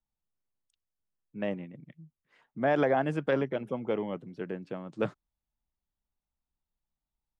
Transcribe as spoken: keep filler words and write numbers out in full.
नहीं नहीं नहीं नहीं, मैं लगाने से पहले कंफर्म करूंगा तुमसे, टेंशन मतलब।